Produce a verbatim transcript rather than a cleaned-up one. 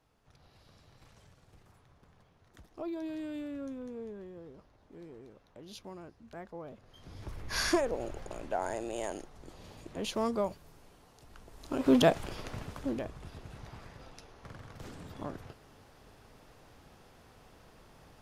Oh, yo, yo, yo, yo, yo, yo, yo, yo, yo, yo, yo, yo. I just want to back away. I don't want to die, man. I just want to go. Like, who's that? Who's that? Alright.